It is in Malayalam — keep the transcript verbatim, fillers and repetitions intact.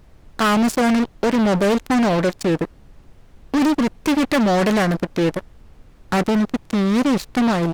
ആമസോണിൽ ഒരു മൊബൈൽ ഫോൺ ഓർഡർ ചെയ്തു. ഒരു വൃത്തികെട്ട മോഡലാണ് കിട്ടിയത്. അതെനിക്ക് തീരെ ഇഷ്ടമായില്ല.